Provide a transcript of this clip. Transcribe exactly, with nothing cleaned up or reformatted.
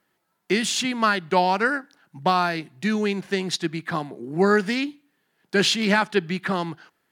Is she my daughter by doing things to become worthy? Does she have to become